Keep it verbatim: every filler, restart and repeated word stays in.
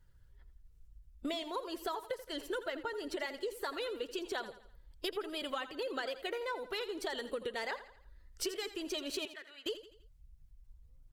మేము మీ సాఫ్ట్ స్కిల్స్ను పెంపొందించడానికి సమయం వెచ్చించాము. ఇప్పుడు మీరు వాటిని మరెక్కడైనా ఉపయోగించాలనుకుంటున్నారా? చిరెత్తించే విషయం కాదు ఇది.